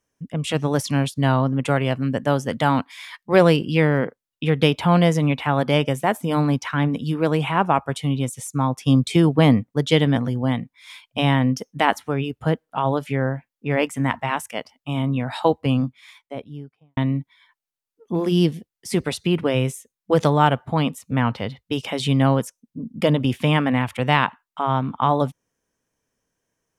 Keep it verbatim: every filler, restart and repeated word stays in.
I'm sure the listeners know, the majority of them, but those that don't, really your your Daytonas and your Talladegas, that's the only time that you really have opportunity as a small team to win, legitimately win. And that's where you put all of your your eggs in that basket, and you're hoping that you can leave super speedways with a lot of points mounted, because you know it's going to be famine after that. Um, all of